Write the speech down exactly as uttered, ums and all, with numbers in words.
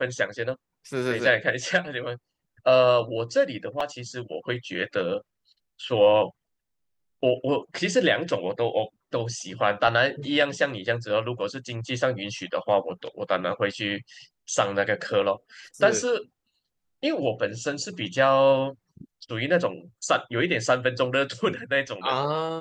分享先哦。是是是，再来看一下你们。呃，我这里的话，其实我会觉得说，我我其实两种我都我都喜欢。当然，一样像你这样子哦，如果是经济上允许的话，我都我当然会去上那个课咯。但是是因为我本身是比较属于那种三有一点三分钟热度的那种人，啊